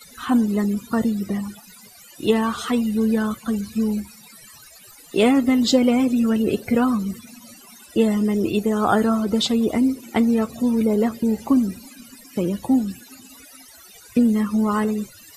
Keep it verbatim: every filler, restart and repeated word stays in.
حملا قريبا يا حي يا قيوم يا ذا الجلال والإكرام يا من إذا أراد شيئا أن يقول له كن فيكون إنه عليك